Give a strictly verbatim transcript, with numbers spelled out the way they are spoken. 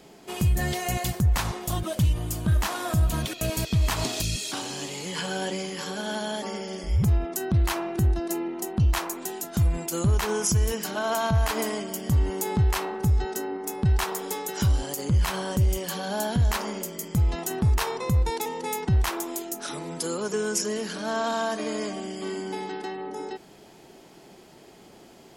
हारे हारे हम तो दिल से हारे हारे हारे हारे हम तो दिल से हारे।